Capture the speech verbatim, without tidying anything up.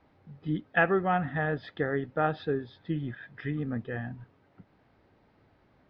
The Everyone Has Gary Bus's Thief dream again.